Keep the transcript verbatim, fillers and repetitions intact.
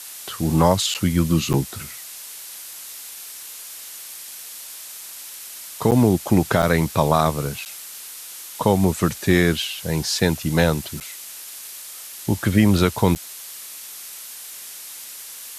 o nosso e o dos outros. Como colocar em palavras, como verter em sentimentos o que vimos acontecer